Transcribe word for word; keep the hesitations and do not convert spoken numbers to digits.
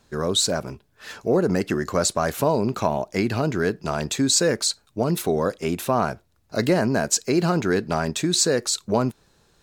zero seven. Or to make your request by phone, call eight hundred, nine two six, one four eight five. Again, that's eight hundred, nine two six, one four eight five.